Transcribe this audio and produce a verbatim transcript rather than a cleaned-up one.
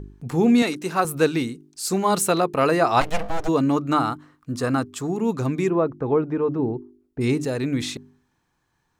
ಭೂಮಿಯ ಇತಿಹಾಸ್ದಲ್ಲಿ ಸುಮಾರ್ ಸಲ ಪ್ರಳಯ ಆಗಿರ್ಬೋದು ಅನ್ನೋದ್ನ ಜನ ಚೂರೂ ಗಂಭೀರ್ವಾಗ್ ತಗೊಳ್ದಿರೋದು ಬೇಜಾರಿನ್ ವಿಷ್ಯ.